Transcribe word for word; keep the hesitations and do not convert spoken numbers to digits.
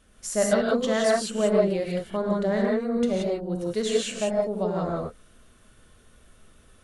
Said Uncle Jasper's wedding gift upon the dining room table with disrespectful violence.